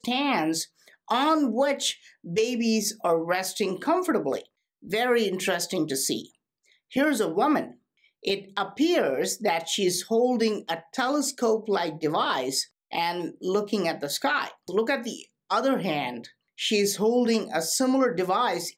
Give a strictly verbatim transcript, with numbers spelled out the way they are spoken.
stands on which babies are resting comfortably. Very interesting to see. Here's a woman. It appears that she's holding a telescope-like device and looking at the sky. Look at the other hand. She's holding a similar device